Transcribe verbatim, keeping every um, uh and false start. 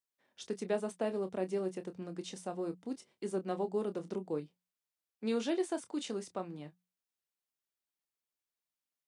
Что тебя заставило проделать этот многочасовой путь из одного города в другой? Неужели соскучилась по мне?